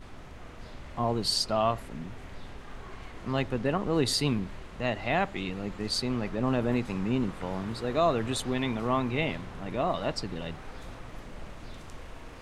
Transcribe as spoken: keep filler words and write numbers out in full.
all this stuff, and I'm like, but they don't really seem that happy. Like, they seem like they don't have anything meaningful. And he's like, oh, they're just winning the wrong game. I'm like, oh, that's a good idea.